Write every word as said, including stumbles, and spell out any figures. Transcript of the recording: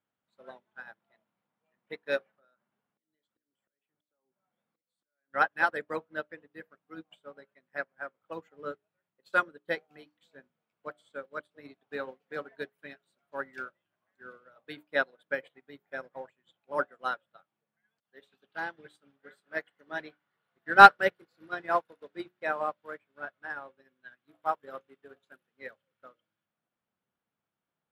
it's a long time, can, can pick up uh, in this demonstration. So right now they've broken up into different groups so they can have have a closer look at some of the techniques and what's uh, what's needed to build build a good fence for your your uh, beef cattle, especially beef cattle, horses, larger livestock. This is the time with some with some extra money. If you're not making some money off of a beef cattle operation right now, then uh, you probably ought to be doing something else, because